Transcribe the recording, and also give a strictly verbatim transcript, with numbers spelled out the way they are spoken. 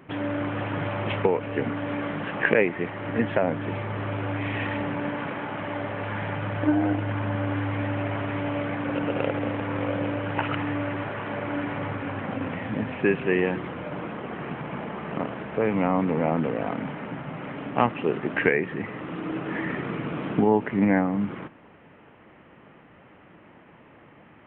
sports gym. It's crazy. Insanity. Uh, This is the uh, going round and round and round. Absolutely crazy. Walking around.